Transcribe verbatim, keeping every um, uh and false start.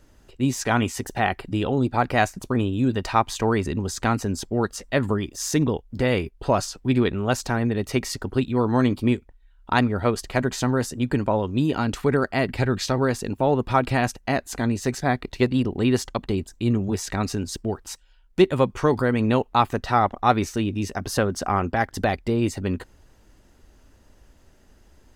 The Scotty Six Pack, the only podcast that's bringing you the top stories in Wisconsin sports every single day. Plus, we do it in less time than it takes to complete your morning commute. I'm your host, Kedrick Stumbris, and you can follow me on Twitter at Kedrick Stumbris and follow the podcast at Scotty Six Pack to get the latest updates in Wisconsin sports. Bit of a programming note off the top. Obviously, these episodes on back-to-back days have been